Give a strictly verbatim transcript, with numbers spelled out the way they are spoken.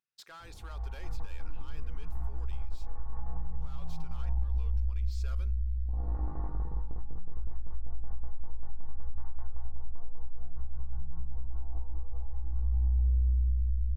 Skies throughout the day today at a high in the mid forties. Clouds tonight are low twenty-seven.